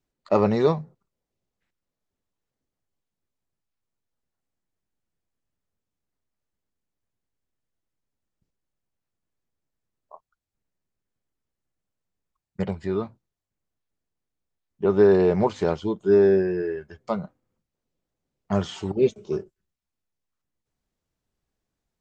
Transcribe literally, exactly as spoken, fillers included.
¿Ha venido? Gran ciudad. Yo de Murcia, al sur de, de España. Al sureste.